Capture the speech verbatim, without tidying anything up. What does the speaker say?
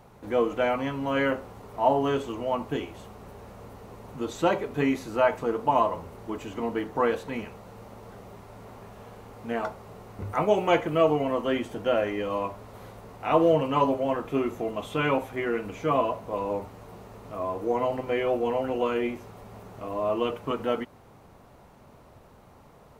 It goes down in there. All this is one piece. The second piece is actually the bottom, which is going to be pressed in. Now, I'm going to make another one of these today. Uh, I want another one or two for myself here in the shop. Uh, uh, one on the mill, one on the lathe. Uh, I love to put W.